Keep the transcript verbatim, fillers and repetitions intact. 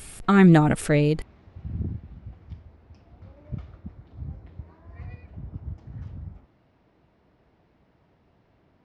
I'm not afraid.